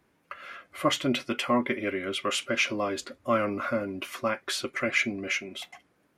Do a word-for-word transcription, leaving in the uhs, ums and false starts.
First into the target areas were specialized Iron Hand flak suppression missions.